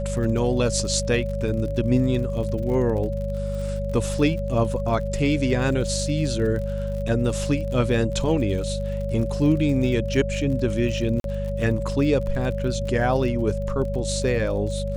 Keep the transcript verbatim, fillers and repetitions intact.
for no less a stake than the dominion of the world, the fleet of Octavianus Caesar and the fleet of Antonius, including the Egyptian division and Cleopatra's galley with purple sails,